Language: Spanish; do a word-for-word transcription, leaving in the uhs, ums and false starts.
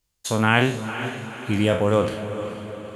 personal iría por otra.